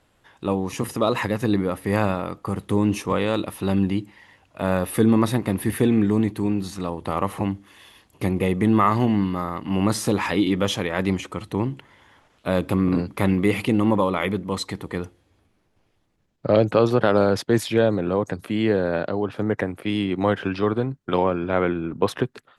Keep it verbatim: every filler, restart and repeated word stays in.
لو شفت بقى الحاجات اللي بيبقى فيها كرتون شوية، الأفلام دي، آه فيلم مثلا، كان في فيلم لوني تونز لو تعرفهم. كان جايبين معاهم آه، ممثل حقيقي بشري عادي مش كرتون. آه كان مم. كان بيحكي ان هم بقوا لعيبة باسكت وكده. اه انت قصدك على سبيس جام اللي هو كان فيه آه، اول فيلم كان فيه مايكل جوردن اللي هو اللاعب الباسكت.